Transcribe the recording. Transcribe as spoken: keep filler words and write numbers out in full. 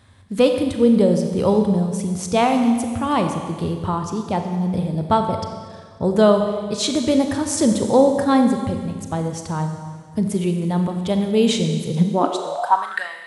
Vacant windows of the old mill seemed staring in surprise at the gay party gathering in the hill above it, although it should have been accustomed to all kinds of picnics by this time, considering the number of generations it had watched them come and go.